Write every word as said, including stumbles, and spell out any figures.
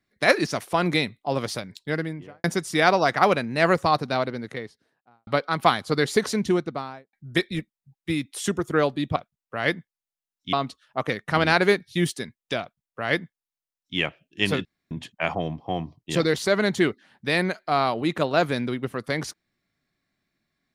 that is a fun game all of a sudden. You know what I mean? Yeah. Giants at Seattle, like I would have never thought that that would have been the case. Uh, but I'm fine. So they're six and two at the bye. Be, you, be super thrilled. Be pumped, right? Yeah. Pumped. Okay, coming out of it, Houston dub, right? Yeah, in so, it, at home, home. Yeah. So they're seven and two. Then uh, week eleven, the week before Thanksgiving.